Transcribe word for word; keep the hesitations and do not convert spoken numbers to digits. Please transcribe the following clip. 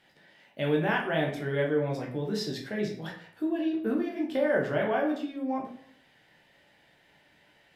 And when that ran through, everyone was like, well, this is crazy. Who would he, who even cares, right? Why would you want...